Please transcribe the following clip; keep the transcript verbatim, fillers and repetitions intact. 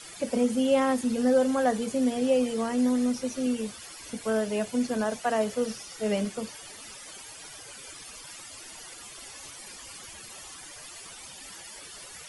que tres días y yo me duermo a las diez y media y digo, ay no, no sé si, si podría funcionar para esos eventos.